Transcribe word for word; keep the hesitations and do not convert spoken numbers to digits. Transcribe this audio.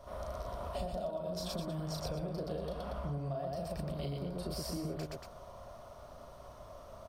Had our instruments permitted it, we might have been able to see the